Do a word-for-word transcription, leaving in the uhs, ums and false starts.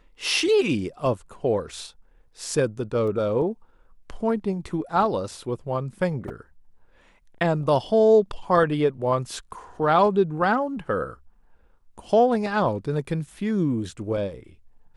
"She, of course," said the Dodo, pointing to Alice with one finger. And the whole party at once crowded round her, calling out in a confused way.